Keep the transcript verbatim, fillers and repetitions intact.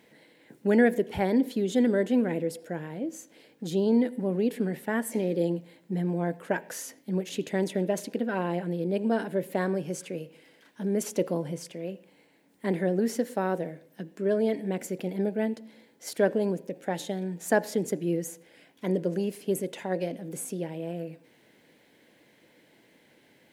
Winner of the PEN Fusion Emerging Writers Prize, Jean will read from her fascinating memoir, Crux, in which she turns her investigative eye on the enigma of her family history, a mystical history, and her elusive father, a brilliant Mexican immigrant struggling with depression, substance abuse, and the belief he is a target of the C I A.